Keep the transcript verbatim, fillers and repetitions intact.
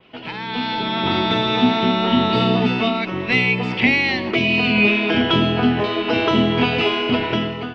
How fucked things can be.